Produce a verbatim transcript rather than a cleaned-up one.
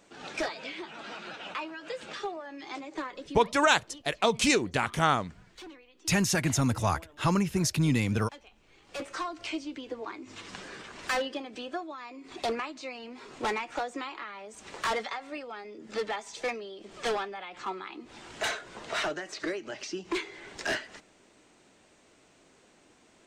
Good. I wrote this poem, and I thought if you... Book direct at L Q dot com. Ten seconds on the clock. How many things can you name that are... Okay. It's called Could You Be the One? Are you going to be the one in my dream when I close my eyes? Out of everyone, the best for me, the one that I call mine. Wow, that's great, Lexi. uh,